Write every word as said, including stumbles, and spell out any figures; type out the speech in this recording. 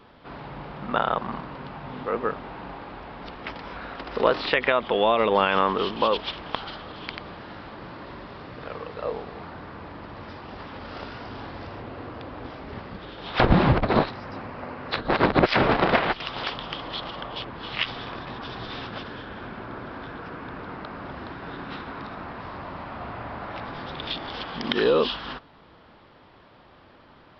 um, river. So let's check out the water line on this boat. There we go. Yep.